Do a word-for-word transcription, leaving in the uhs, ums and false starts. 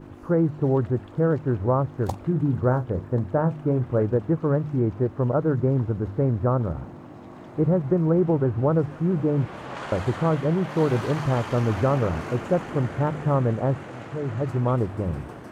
praise towards its characters roster, two D graphics and fast gameplay that differentiates it from other games of the same genre. It has been labeled as one of few games to cause any sort of impact on the genre, except from Capcom and S N K hegemonic games.